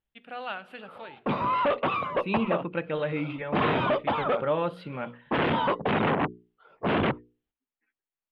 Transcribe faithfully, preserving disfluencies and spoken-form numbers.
ir pra lá. Você já foi? Sim, já fui pra aquela região que fica próxima.